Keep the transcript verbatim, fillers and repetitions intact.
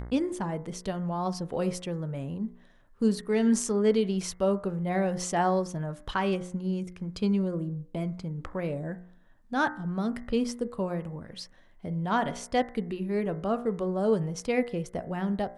Inside the stone walls of Oyster le Main, whose grim solidity spoke of narrow cells and of pious knees continually bent in prayer, not a monk paced the corridors, and not a step could be heard above or below in the staircase that wound up